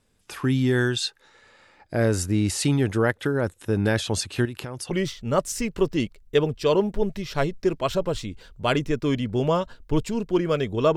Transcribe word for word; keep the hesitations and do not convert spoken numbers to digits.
three years as the senior director at the National Security Council. Police Nazi প্রতীক এবং চরমপন্থী সাহিত্যের পাশাপাশি বাড়িতে তৈরি বোমা, প্রচুর পরিমাণে গোলা